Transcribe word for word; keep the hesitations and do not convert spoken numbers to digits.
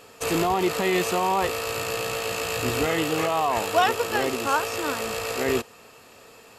To ninety P S I, he's ready to roll. What have those parts nine? Ready.